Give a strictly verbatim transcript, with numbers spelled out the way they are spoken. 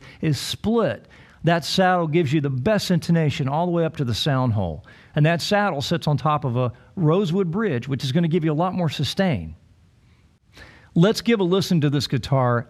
is split. That saddle gives you the best intonation all the way up to the sound hole. And that saddle sits on top of a rosewood bridge, which is going to give you a lot more sustain. Let's give a listen to this guitar